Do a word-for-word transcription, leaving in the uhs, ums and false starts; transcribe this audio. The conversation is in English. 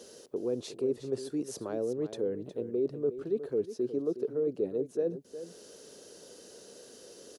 But when she gave him a sweet smile in return and made him a pretty curtsy, he looked at her again and said,